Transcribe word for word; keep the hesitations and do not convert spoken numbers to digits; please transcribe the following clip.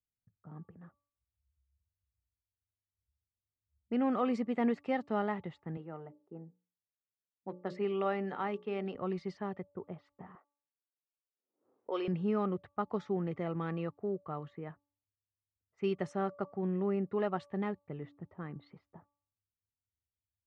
rikkaampina. Minun olisi pitänyt kertoa lähdöstäni jollekin, mutta silloin aikeeni olisi saatettu estää. Olin hionut pakosuunnitelmaani jo kuukausia, siitä saakka kun luin tulevasta näyttelystä Timesista.